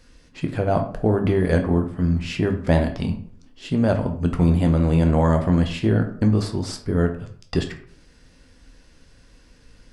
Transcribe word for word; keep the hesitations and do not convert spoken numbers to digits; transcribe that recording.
She cut out poor dear Edward from sheer vanity. She meddled between him and Leonora from a sheer imbecile spirit of district.